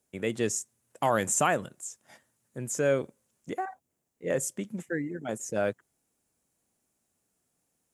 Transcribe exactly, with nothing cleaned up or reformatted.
They just are in silence. And so, yeah, yeah, speaking for a year might suck.